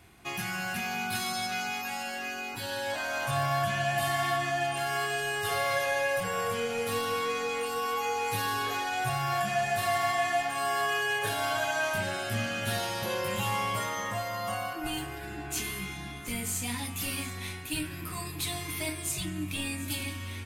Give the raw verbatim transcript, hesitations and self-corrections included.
宁静的夏天，天空中繁星点点，